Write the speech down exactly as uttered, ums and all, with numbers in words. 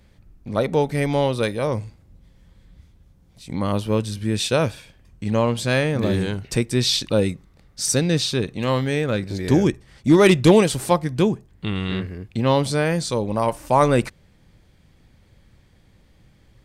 Light bulb came on. I was like, yo, you might as well just be a chef. You know what I'm saying? Like, yeah. take this sh- like, send this shit. You know what I mean? Like, just yeah. do it. You already doing it, so fucking do it. Mm-hmm. You know what I'm saying? So when I finally...